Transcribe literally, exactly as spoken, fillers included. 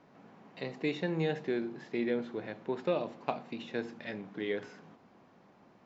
and stations near still stadiums will have posters of club fixtures and players